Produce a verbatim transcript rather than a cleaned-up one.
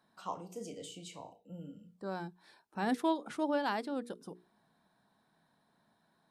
考虑自己的需求。嗯，对，反正说说回来就是怎么